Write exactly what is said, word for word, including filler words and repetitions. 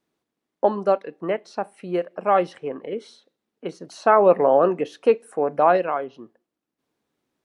Omdat it net sa fier reizgjen is, is it Sauerlân geskikt foar deireizen.